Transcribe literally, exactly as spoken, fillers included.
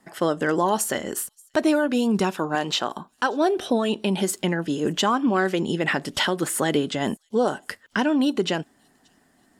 full of their losses, but they were being deferential. At one point in his interview, John Marvin even had to tell the sled agent, "Look, I don't need the gen-